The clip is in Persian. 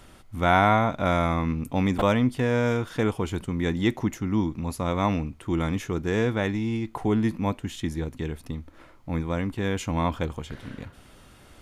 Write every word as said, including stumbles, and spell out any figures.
و امیدواریم که خیلی خوشتون بیاد. یه کوچولو مصاحبهمون طولانی شده ولی کلی ما توش چیز یاد گرفتیم. امیدواریم که شما هم خیلی خوشتون بیاد.